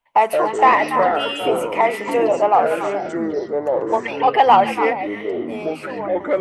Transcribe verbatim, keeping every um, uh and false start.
哎，从大从第一学期开始就有的老师，我们 O K 老师，嗯，是我。